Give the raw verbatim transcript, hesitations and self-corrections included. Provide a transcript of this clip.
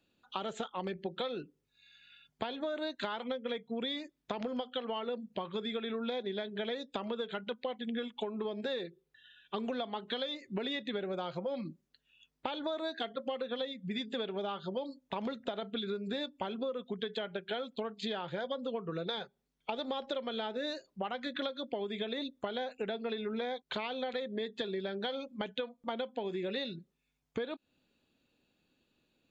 அரச அமைப்புகள் பல்வேறு காரணங்களை கூறி தமிழ் மக்கள் வாழும் பகுதிகளில் உள்ள நிலங்களை தமது கட்டுப்பாட்டின் கீழ் கொண்டு வந்து அங்குள்ள மக்களை வெளியேற்றி வருவதாகவும் பல்வேறு கட்டுப்பாடுகளை விதித்து வருவதாகவும் தமிழ் தரப்பில் இருந்து பல்வேறு குற்றச்சாட்டுகள் தொடர்ச்சியாக வந்து கொண்டுள்ளன. அது மாத்திரமல்லாது வடக்கு கிழக்கு பகுதிகளில் பல இடங்களில் உள்ள கால்நடை மேய்ச்சல் நிலங்கள் மற்றும் வனப்பகுதிகளில் பெரும்